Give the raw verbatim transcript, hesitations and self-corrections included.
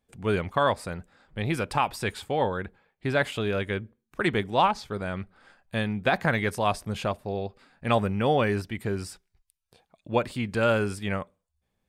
William Karlsson. I mean, he's a top six forward. He's actually like a pretty big loss for them. And that kind of gets lost in the shuffle and all the noise because what he does, you know,